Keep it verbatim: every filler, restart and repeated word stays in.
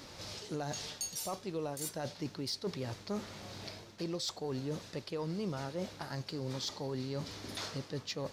La particolarità di questo piatto è lo scoglio, perché ogni mare ha anche uno scoglio e perciò